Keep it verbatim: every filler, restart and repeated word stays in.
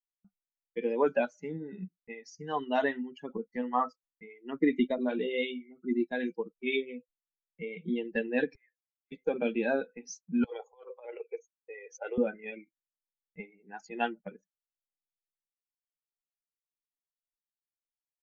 pero de vuelta, sin, eh, sin ahondar en mucha cuestión más, eh, no criticar la ley, no criticar el porqué, eh, y entender que esto en realidad es lo mejor para lo que es eh, salud a nivel eh, nacional, me parece.